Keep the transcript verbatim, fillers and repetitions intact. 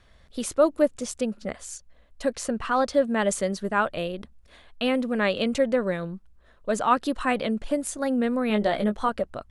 He spoke with distinctness, took some palliative medicines without aid, and when I entered the room, was occupied in penciling memoranda in a pocketbook.